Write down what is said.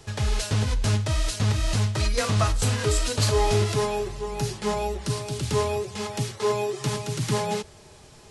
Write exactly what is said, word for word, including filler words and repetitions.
We about to lose control, bro, bro, bro, bro, bro, bro, bro.